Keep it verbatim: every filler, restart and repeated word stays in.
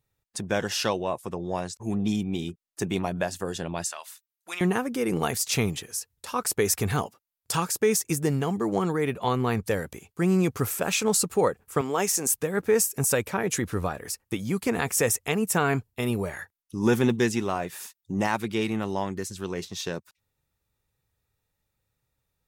to better show up for the ones who need me to be my best version of myself. When you're navigating life's changes, Talkspace can help. Talkspace is the number one rated online therapy, bringing you professional support from licensed therapists and psychiatry providers that you can access anytime, anywhere. Living a busy life, navigating a long-distance relationship.